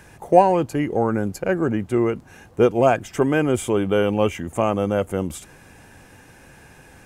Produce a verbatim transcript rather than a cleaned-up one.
quality or an integrity to it that lacks tremendously today unless you find an F M